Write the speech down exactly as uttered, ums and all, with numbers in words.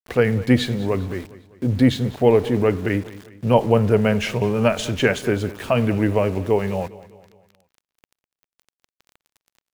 playing decent rugby, decent quality rugby, not one-dimensional, and that suggests there's a kind of revival going on.